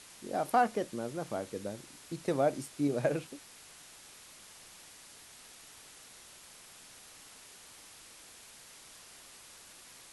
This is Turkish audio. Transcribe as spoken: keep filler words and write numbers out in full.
Ya fark etmez, ne fark eder? İti var, isteği var.